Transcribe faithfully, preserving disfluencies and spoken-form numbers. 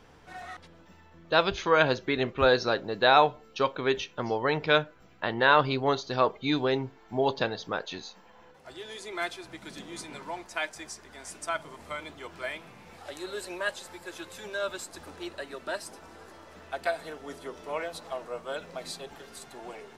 David Ferrer has beaten players like Nadal, Djokovic and Wawrinka, and now he wants to help you win more tennis matches. Are you losing matches because you're using the wrong tactics against the type of opponent you're playing? Are you losing matches because you're too nervous to compete at your best? I can help with your problems and reveal my secrets to win.